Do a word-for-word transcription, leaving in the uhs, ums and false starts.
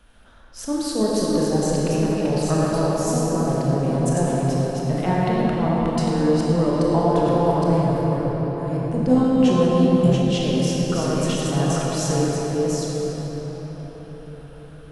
Some sorts of possessive chemicals are called supplemental man's evident and acting upon the material's world to alter the law of man. The dog joined in the chase guards his master save this.